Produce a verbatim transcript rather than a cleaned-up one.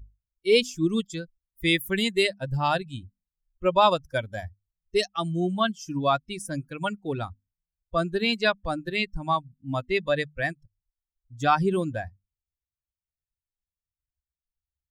एह् शुरू च फेफड़ें दे अधार गी प्रभावत करदा ऐ ते अमूमन शुरुआती संक्रमण कोला पंदरें जां पंदरें थमां मते ब'रें परैंत्त जाहिर होंदा ऐ।